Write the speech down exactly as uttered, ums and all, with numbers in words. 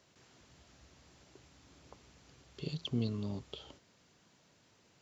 пять минут